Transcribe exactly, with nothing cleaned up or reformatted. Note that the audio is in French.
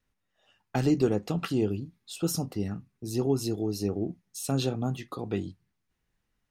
Allée de la Templierie, soixante et un, zéro zéro zéro Saint-Germain-du-Corbéis